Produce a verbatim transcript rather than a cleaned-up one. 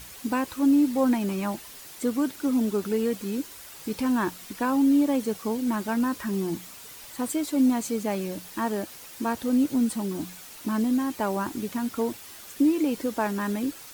बाथ'नि बरनायनायाव जोबोद गोहोम गोग्लैयो दि बिथाङा गावनि रायजोखौ नागारना थाङो, सासे सन्यासि जायो आरो बाथ'नि उनसङो, मानोना दाउआ बिथांखौ स्नि लैथो बारनानै